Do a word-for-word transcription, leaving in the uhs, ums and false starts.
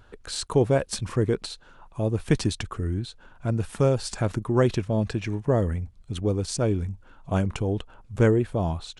Corvettes and frigates are the fittest to cruise, and the first have the great advantage of rowing as well as sailing, I am told, very fast.